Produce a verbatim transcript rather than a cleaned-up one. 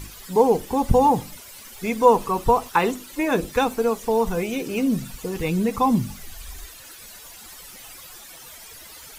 Båke på. Vi båka på alt vi orka for å få høyet inn før regnet kom.